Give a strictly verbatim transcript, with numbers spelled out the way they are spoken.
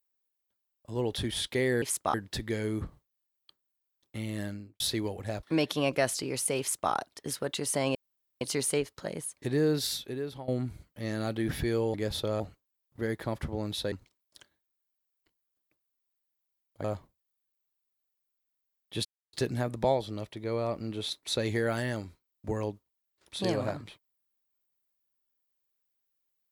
a little too scared spot to go and see what would happen. Making Augusta your safe spot is what you're saying. It's your safe place. It is. It is home, and I do feel, I guess, uh, very comfortable and safe. Uh, just didn't have the balls enough to go out and just say, "Here I am, world." See yeah. what happens.